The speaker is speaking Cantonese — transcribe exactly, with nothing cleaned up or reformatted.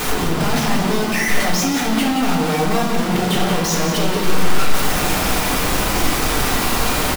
唔該晒啦，頭先喺中環路嗰度換咗部手機。